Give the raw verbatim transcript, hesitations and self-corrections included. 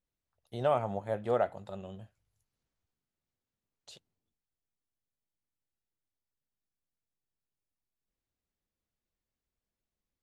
Y no, esa mujer llora contándome. Sí.